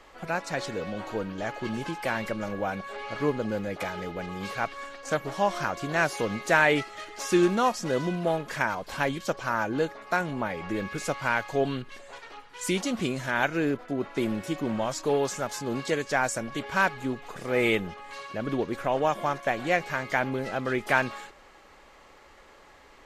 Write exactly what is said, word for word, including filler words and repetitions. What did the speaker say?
พระราชชัยเฉลิมมงคลและคุณนิติการกำลังวันร่วมดำเนินรายการในวันนี้ครับสำหรับหัวข้อข่าวที่น่าสนใจสื่อนอกเสนอมุมมองข่าวไทยยุบสภาเลือกตั้งใหม่เดือนพฤษภาคมสีจิ้นผิงหารือปูตินที่กรุงมอสโกสนับสนุนเจรจาสันติภาพยูเครนและมาดูบทวิเคราะห์ว่าความแตกแยกทางการเมืองอเมริกัน